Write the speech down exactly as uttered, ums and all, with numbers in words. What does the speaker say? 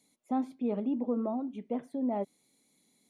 s'inspire librement du personnage.